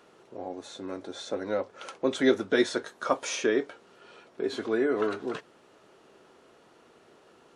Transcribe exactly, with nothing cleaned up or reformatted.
while the cement is setting up. Once we have the basic cup shape, basically, we're, we're